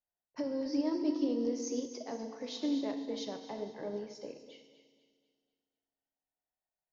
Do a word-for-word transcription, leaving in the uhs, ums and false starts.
Pelusium became the seat of a Christian bishop at an early stage.